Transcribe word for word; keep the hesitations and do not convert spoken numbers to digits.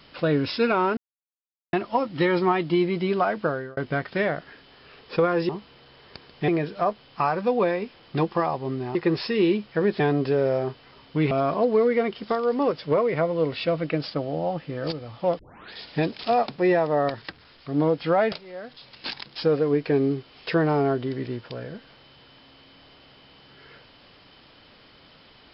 play to sit on, and oh, there's my D V D library right back there. So as you everything is up out of the way, no problem now. You can see everything. And uh, we uh, oh, where are we going to keep our remotes? Well, we have a little shelf against the wall here with a hook, and up oh, we have our remotes right here, so that we can turn on our D V D player.